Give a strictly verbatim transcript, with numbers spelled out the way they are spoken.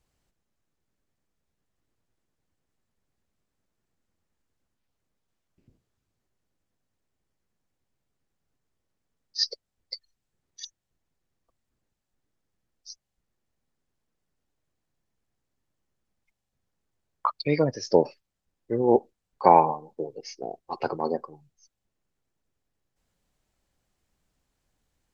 映画ですと、ヨガの方ですね。全く真逆なんです。